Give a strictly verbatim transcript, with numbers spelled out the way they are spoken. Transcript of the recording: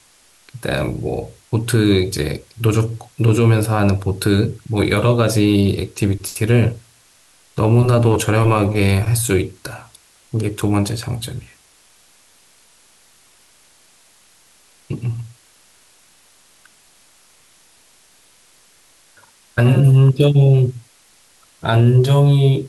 그다음 뭐 보트 이제 노조 노조면서 하는 보트 뭐 여러 가지 액티비티를 너무나도 저렴하게 할 수 있다. 이게 두 번째 장점이에요. 음, 음. 안정 안정이